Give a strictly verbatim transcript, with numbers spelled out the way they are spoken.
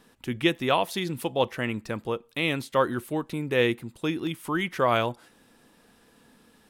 To get the off-season football training template and start your fourteen-day completely free trial,